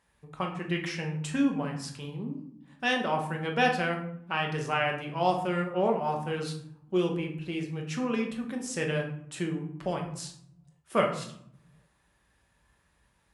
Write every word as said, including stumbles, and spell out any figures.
In contradiction to my scheme, and offering a better, I desire the author or authors will be pleased maturely to consider two points. First,